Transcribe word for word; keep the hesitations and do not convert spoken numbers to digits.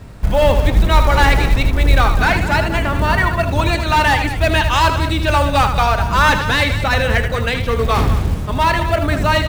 वो इतना बड़ा है कि दिख भी नहीं रहा। गाइस साइरन हेड हमारे ऊपर गोलियां चला रहा है, इस पे मैं आरपीजी चलाऊंगा और आज मैं इस साइरन हेड को नहीं छोड़ूंगा। हमारे ऊपर मिसाइल